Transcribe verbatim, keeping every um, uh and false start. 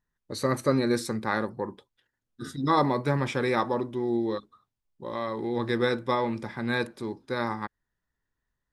بس انا في تانية لسه، انت عارف برضه. بس بقى مقضيها مشاريع برضه و- وواجبات بقى وامتحانات وبتاع.